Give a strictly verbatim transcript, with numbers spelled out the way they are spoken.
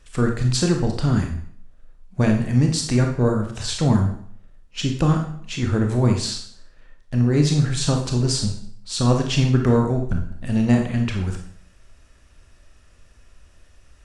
for a considerable time, when, amidst the uproar of the storm, she thought she heard a voice, and raising herself to listen, saw the chamber door open and Annette enter with